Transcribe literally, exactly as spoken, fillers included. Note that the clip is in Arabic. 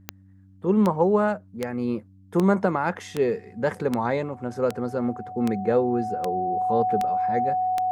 طول ما هو يعني طول ما انت معكش دخل معين، وفي نفس الوقت مثلا ممكن تكون متجوز او خاطب او حاجة،